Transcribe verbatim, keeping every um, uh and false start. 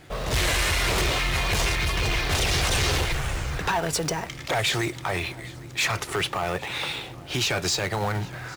The pilots are dead. Actually, I shot the first pilot. He shot the second one.